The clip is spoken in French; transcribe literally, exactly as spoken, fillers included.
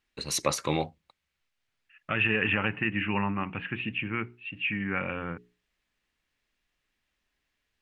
Ça se passe comment? Ah, j'ai j'ai arrêté du jour au lendemain parce que si tu veux, si tu, heu